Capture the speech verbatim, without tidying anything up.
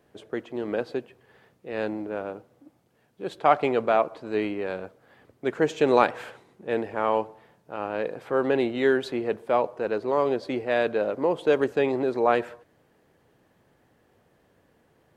I was preaching a message and uh, just talking about the uh, the Christian life and how uh, for many years he had felt that as long as he had uh, most everything in his life